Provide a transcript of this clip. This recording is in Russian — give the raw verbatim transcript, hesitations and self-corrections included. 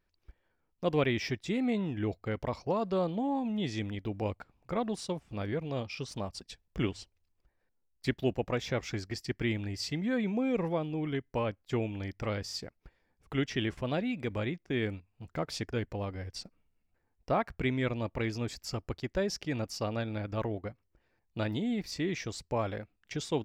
На дворе еще темень, легкая прохлада, но не зимний дубак. Градусов, наверное, шестнадцать плюс. Тепло попрощавшись с гостеприимной семьей, мы рванули по темной трассе. Включили фонари, габариты, как всегда и полагается. Так примерно произносится по-китайски национальная дорога. На ней все еще спали. Часов